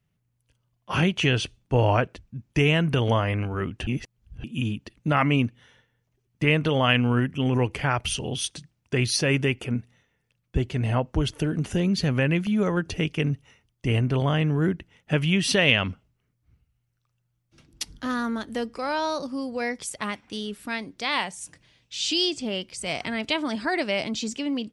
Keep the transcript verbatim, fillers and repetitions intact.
I just bought dandelion root to eat. No, I mean, dandelion root in little capsules. They say they can they can help with certain things. Have any of you ever taken dandelion root? Have you, Sam? Um, the girl who works at the front desk, she takes it, and I've definitely heard of it, and she's given me